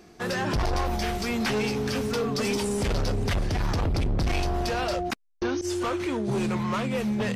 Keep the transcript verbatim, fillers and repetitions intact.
Just fucking with him, I got nothing.